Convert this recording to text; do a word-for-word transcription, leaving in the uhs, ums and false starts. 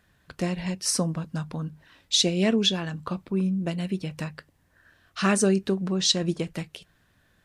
terhet szombatnapon, se Jeruzsálem kapuin be ne vigyetek, házaitokból se vigyetek ki